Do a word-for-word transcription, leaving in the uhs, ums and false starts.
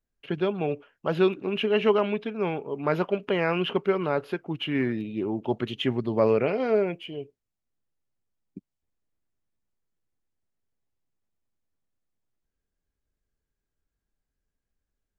Perdeu a mão. Mas eu eu não cheguei a jogar muito ele, não. Mas acompanhar nos campeonatos. Você curte o competitivo do Valorant?